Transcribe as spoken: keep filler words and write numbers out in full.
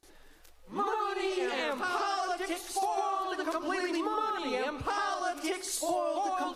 Money and politics spoiled the completely. Money and politics spoiled the completely.